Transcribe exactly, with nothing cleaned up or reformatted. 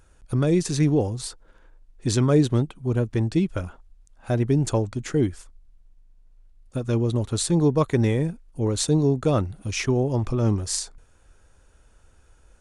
Amazed as he was, his amazement would have been deeper had he been told the truth, that there was not a single buccaneer or a single gun ashore on Palomas.